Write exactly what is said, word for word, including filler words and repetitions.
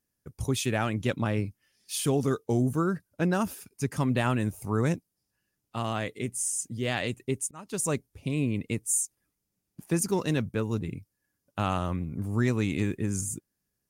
push it out and get my shoulder over enough to come down and through it. Uh, it's yeah, it, it's not just like pain; it's physical inability. Um, really is, is